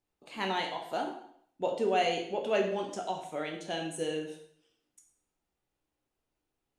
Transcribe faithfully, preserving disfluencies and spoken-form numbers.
can I offer? What do I what do I want to offer in terms of